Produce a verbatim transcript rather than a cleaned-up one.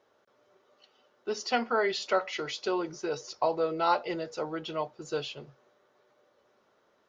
This temporary structure still exists, although not in its original position.